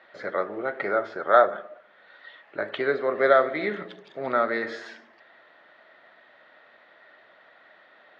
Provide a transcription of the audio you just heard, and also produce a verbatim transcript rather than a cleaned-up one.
La cerradura queda cerrada. La quieres volver a abrir una vez